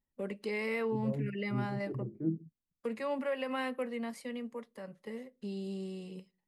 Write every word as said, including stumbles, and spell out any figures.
¿Por qué hubo un No, no problema sé de, qué co- cuestión. ¿por qué hubo un problema de coordinación importante? Y